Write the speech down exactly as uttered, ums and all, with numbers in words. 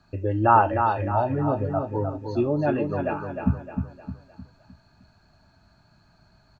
debellare il fenomeno della corruzione alle doganali.